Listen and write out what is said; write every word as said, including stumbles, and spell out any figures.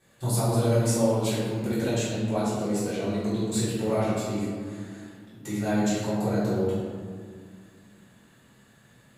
No samozrejme myslel, že pri Trenčíne platí to isté, že oni budú musieť porážať tých, tých najväčších konkurentov.